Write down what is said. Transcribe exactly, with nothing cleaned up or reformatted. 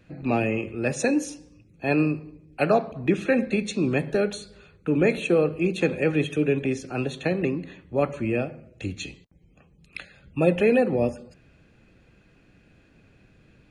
my lessons and adopt different teaching methods to make sure each and every student is understanding what we are teaching. My trainer was